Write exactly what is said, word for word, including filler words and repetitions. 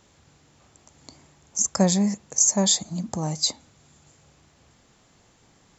скажи саша не плачь